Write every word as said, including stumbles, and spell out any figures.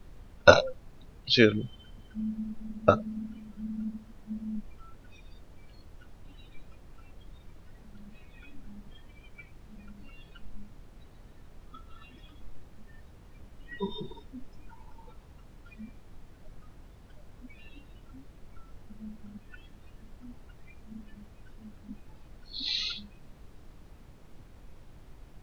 Excuse me. Uh,